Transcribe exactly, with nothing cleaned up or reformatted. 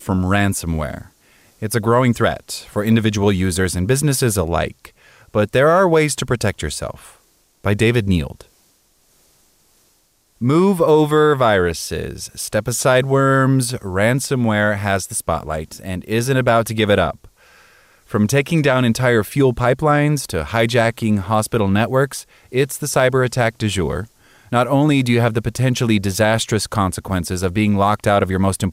from ransomware. It's a growing threat for individual users and businesses alike, but there are ways to protect yourself. By David Neild. Move over viruses, step aside worms. Ransomware has the spotlight and isn't about to give it up. From taking down entire fuel pipelines to hijacking hospital networks, it's the cyber attack du jour. Not only do you have the potentially disastrous consequences of being locked out of your most important